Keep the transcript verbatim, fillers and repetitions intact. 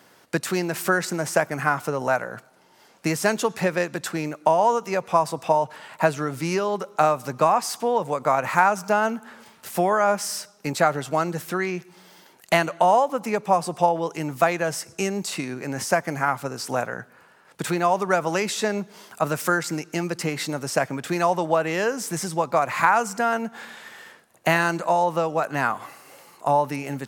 between the first and the second half of the letter. The essential pivot between all that the Apostle Paul has revealed of the gospel, of what God has done for us in chapters one to three, and all that the Apostle Paul will invite us into in the second half of this letter. Between all the revelation of the first and the invitation of the second. Between all the what is, this is what God has done, and all the what now, all the invitation.